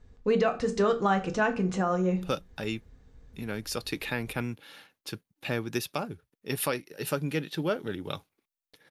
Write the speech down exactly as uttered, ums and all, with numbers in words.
We doctors don't like it, I can tell you. Put a, you know, exotic hand cannon to pair with this bow. If I if I can get it to work really well.